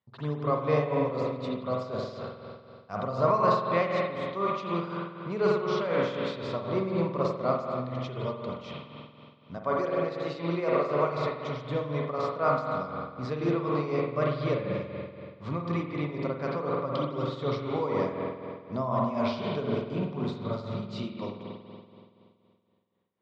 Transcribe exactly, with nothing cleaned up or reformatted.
к неуправляемому развитию процесса. Образовалось пять устойчивых, не разрушающихся со временем пространственных червоточин. На поверхности Земли образовались отчужденные пространства, изолированные барьерами, внутри периметра которых погибло все живое, но неожиданный импульс в развитии полу.